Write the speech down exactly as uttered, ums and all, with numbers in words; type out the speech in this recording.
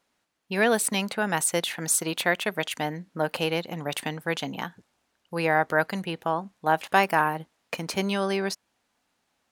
You are listening to a message from City Church of Richmond, located in Richmond, Virginia. We are a broken people, loved by God, continually